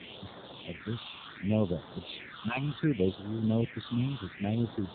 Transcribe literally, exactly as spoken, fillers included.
of this nova. Its magnitude, basically, you know what this means? Its magnitude